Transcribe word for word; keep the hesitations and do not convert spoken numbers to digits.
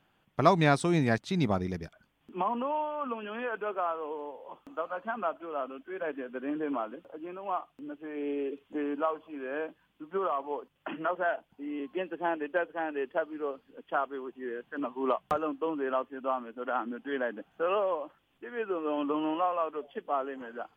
ဘယ်လောက်များစိုးရင်ရှိနေပါသေးလဲဗျမောင်တို့လုံခြုံရေးအတွက်ကတော့ဒေါက်တာချမ်းသာပြောတာတော့တွေးလိုက်တဲ့သတင်းလေးမှာလေအရင်တော့နှစ်ဆယ်လောက်ရှိတယ်သူပြောတာပေါ့နောက်ထပ်ဒီကင်းစခန်းတွေတက်စခန်းတွေထပ်ပြီးတော့ချပေးဖို့ရှိတယ်ဆယ်နှစ်ခုလောက်အလုံးသုံးဆယ်လောက်ဖြစ်သွားမယ်ဆိုတာအမျိုးတွေးလိုက်တယ်ဆိုတော့ဒီပြည်စုံလုံးလုံလုံလောက်လောက်တော့ဖြစ်ပါလိမ့်မယ်ဗျ